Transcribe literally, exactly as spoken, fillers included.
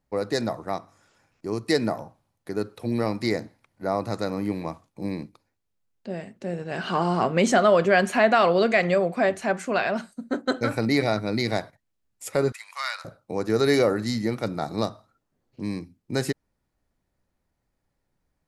或者电脑上由电脑给它通上电，然后它才能用吗？嗯，对对对对，好好好，没想到我居然猜到了，我都感觉我快猜不出来了。那很厉害，很厉害，猜的挺快的。我觉得这个耳机已经很难了。嗯，那